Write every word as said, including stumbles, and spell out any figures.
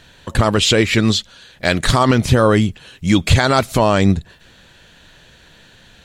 conversations and commentary you cannot find